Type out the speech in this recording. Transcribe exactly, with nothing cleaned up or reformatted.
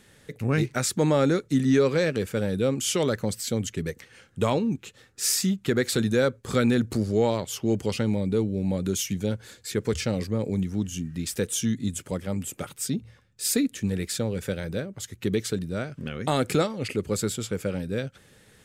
Oui. Et à ce moment-là, il y aurait un référendum sur la Constitution du Québec. Donc, si Québec solidaire prenait le pouvoir, soit au prochain mandat ou au mandat suivant, s'il n'y a pas de changement au niveau du, des statuts et du programme du parti, c'est une élection référendaire parce que Québec solidaire ben oui. enclenche le processus référendaire